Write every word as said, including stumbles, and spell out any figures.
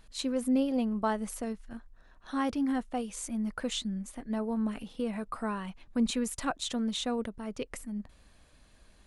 She was kneeling by the sofa, hiding her face in the cushions that no one might hear her cry when she was touched on the shoulder by Dixon.